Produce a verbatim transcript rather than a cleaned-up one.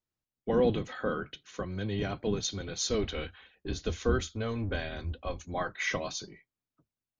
World of Hurt from Minneapolis, Minnesota is the first known band of Mark Chaussee.